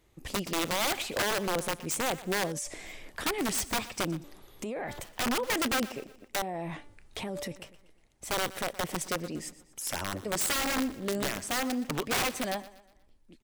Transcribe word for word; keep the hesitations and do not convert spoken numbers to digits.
completely evolved. Actually, all it was, like we said, was kind of respecting the earth. And what were the big uh, Celtic set up for the festivities? Salmon. There was salmon, loon, yeah. salmon, Bealtaine,